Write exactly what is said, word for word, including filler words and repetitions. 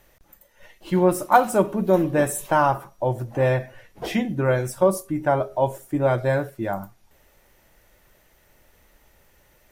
He was also put on the staff of the Children's Hospital of Philadelphia.